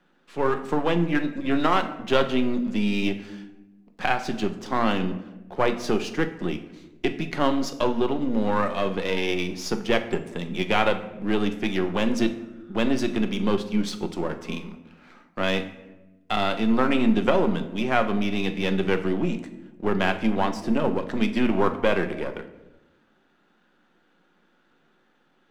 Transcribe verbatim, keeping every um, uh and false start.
For, for when you're, you're not judging the passage of time quite so strictly, it becomes a little more of a subjective thing. You gotta really figure when's it, when is it gonna be most useful to our team, right? Uh, in learning and development, we have a meeting at the end of every week where Matthew wants to know, what can we do to work better together?